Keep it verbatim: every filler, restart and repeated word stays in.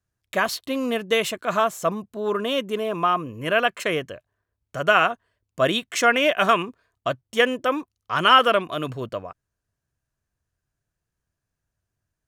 Casting निर्देशकः सम्पूर्णे दिने मां निरलक्षयत्, तदा परीक्षणे अहम् अत्यन्तम् अनादरम् अनुभूतवान्।